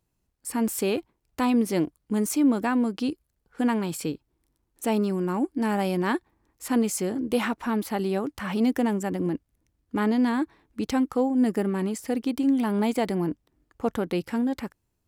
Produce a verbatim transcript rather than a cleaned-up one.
सानसे टाइमजों मोनसे मोगा मोगि होनांनायसै, जायनि उनाव नारायणआ साननैसो देहा फाहामसालियाव थाहैनो गोनां जादोंमोन, मानोना बिथांखौ नोगोरमानि सोरगिदिं लांनाय जादोंमोन फट' दैखांनो थाखाय।